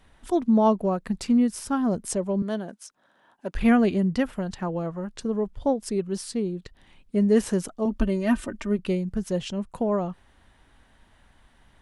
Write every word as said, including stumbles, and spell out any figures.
Muffled Magua continued silent several minutes, apparently indifferent, however, to the repulse he had received in this his opening effort to regain possession of Cora.